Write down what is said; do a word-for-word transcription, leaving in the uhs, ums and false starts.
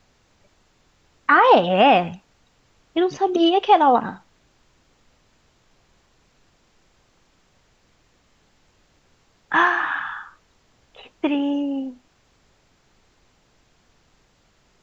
Ah, é? Eu não sabia que era lá. Ah, que triste.